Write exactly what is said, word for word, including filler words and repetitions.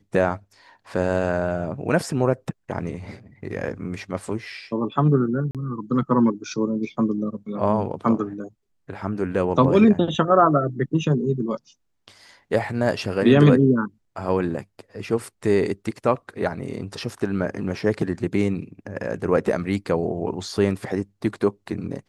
بتاع ف ونفس المرتب يعني يعني مش مفهوش. طب الحمد لله، ربنا كرمك بالشغلانه دي، الحمد لله رب اه العالمين، الحمد والله. لله. الحمد لله طب والله قول لي انت يعني. شغال على ابلكيشن ايه دلوقتي؟ احنا شغالين بيعمل دلوقتي. ايه يعني؟ هقول لك. شفت التيك توك؟ يعني انت شفت الم... المشاكل اللي بين آه، دلوقتي امريكا والصين في حته التيك توك، ان